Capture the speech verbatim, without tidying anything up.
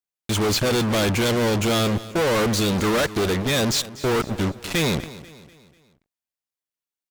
was headed by General John Forbes and directed against Fort Duquesne.